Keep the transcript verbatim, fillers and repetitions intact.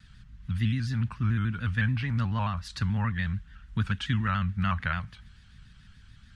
These include avenging the loss to Morgan with a two-round knockout.